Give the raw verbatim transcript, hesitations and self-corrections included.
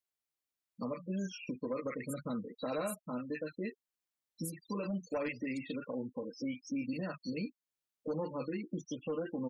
আমার শুক্রবার বা এখানে সানডে, তারা সানডেটাকে পিসফুল এবং কোয়াইট ডে হিসেবে কাউন্ট করে। এই এই দিনে আপনি কোনোভাবেই উচ্চস্বরে কোনো